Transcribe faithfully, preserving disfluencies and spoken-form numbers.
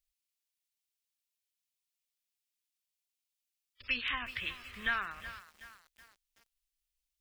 Be happy now.